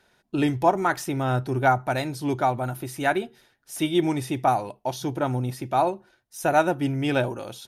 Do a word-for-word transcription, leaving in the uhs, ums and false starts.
L'import màxim a atorgar per ens local beneficiari, sigui municipal o supramunicipal, serà de vint mil euros.